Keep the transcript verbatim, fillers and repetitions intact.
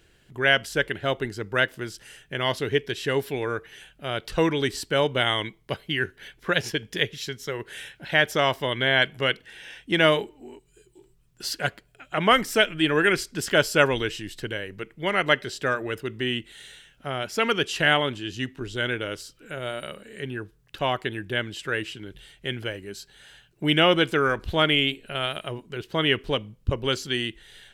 grabbed second helpings of breakfast and also hit the show floor uh, totally spellbound by your presentation. So hats off on that. But, you know, among, you know, we're going to discuss several issues today, but one I'd like to start with would be uh, some of the challenges you presented us uh, in your talk and your demonstration in, in Vegas. We know that there are plenty, uh, of, there's plenty of publicity